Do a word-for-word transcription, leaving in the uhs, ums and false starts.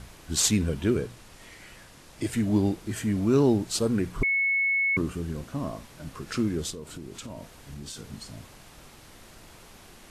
who's seen her do it, if you will, if you will suddenly put the roof of your car and protrude yourself through the top in this circumstance,